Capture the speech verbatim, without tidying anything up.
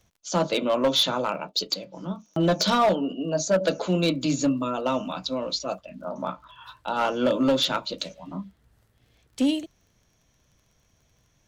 စတဲ့မလို့လှရှာလာတာဖြစ်တယ်ပေါ့နော်two thousand twenty-oneခုနှစ်ဒီဇင်ဘာလောက်မှာကျွန်တော်တို့စတဲ့တော့မှအာလှရှာဖြစ်တယ်ပေါ့နော်ဒီ